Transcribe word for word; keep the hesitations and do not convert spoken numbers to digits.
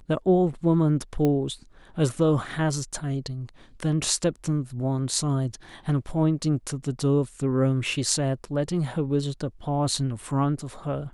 The old woman paused, as though hesitating, then stepped on one side, and pointing to the door of the room, she said, letting her visitor pass in front of her,